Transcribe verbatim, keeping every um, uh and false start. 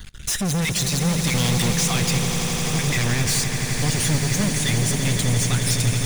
Seems nature is not demanding, exciting, like the R S, lot of food and drink things that lead to more flaxity.